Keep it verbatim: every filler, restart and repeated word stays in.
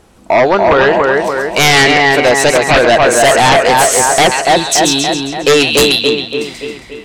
all one word, word. And, and for the second part of that, the set app, it's S E T A V.